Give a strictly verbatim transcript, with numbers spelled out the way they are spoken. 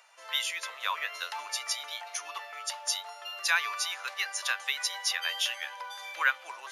必须从遥远的陆基基地出动预警机、加油机和电子战飞机前来支援，不然不如